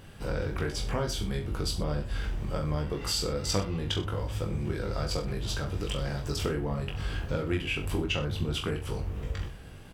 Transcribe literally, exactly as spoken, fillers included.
a great surprise for me, because my uh, my books uh, suddenly took off, and we, uh, I suddenly discovered that I had this very wide uh, readership, for which I was most grateful.